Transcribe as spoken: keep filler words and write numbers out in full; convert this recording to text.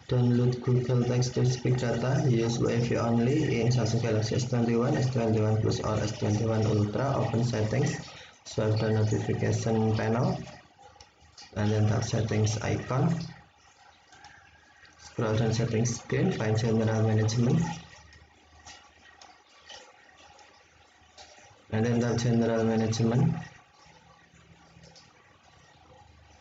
Download Google Text to Speech data. Use Wi-Fi only in Samsung Galaxy S twenty-one, S twenty-one Plus or S twenty-one Ultra. Open settings, swipe the notification panel, and then tap settings icon. Scroll down settings screen, find general management, and then tap general management.